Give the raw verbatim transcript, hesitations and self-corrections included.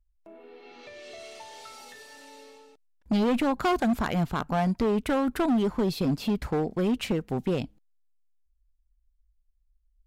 纽约州高等法院法官对州众议会选区图维持不变。